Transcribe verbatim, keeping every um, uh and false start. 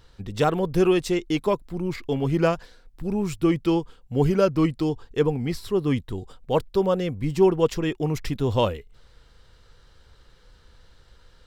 যার মধ্যে রয়েছে একক পুরুষ ও মহিলা, পুরুষ দ্বৈত, মহিলা দ্বৈত এবং মিশ্র দ্বৈত, বর্তমানে বিজোড় বছরে অনুষ্ঠিত হয়।